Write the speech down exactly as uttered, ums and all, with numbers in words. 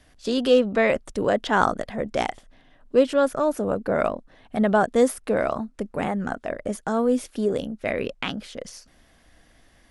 She gave birth to a child at her death, which was also a girl, and about this girl, the grandmother is always feeling very anxious.